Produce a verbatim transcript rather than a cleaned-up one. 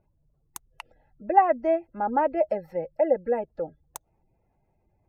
Bla de mama ɖe eve, ele bla etɔ̃.